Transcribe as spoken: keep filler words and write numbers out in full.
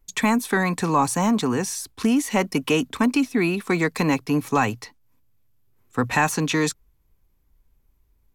Transferring to Los Angeles, please head to Gate twenty-three for your connecting flight. For passengers